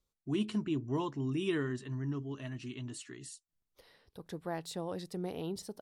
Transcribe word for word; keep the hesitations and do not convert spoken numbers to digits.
We can be world leaders in renewable energy industries. dokter Bradshaw is het ermee eens dat